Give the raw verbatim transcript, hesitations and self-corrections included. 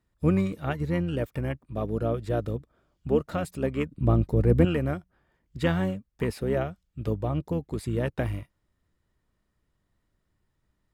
ᱩᱱᱤ ᱟᱡᱨᱮᱱ ᱞᱮᱯᱷᱴᱮᱱᱮᱱᱴ ᱵᱟᱵᱩᱨᱟᱣ ᱡᱟᱫᱚᱵ ᱵᱚᱨᱠᱷᱟᱥᱛᱚ ᱞᱟᱹᱜᱤᱫ ᱵᱟᱝ ᱠᱚ ᱨᱮᱵᱮᱱ ᱞᱮᱱᱟ, ᱡᱟᱦᱟᱸᱭ ᱯᱮᱥᱳᱭᱟ ᱫᱚ ᱵᱟᱝ ᱠᱚ ᱠᱩᱥᱤᱭᱟᱭ ᱛᱟᱦᱮᱸ ᱾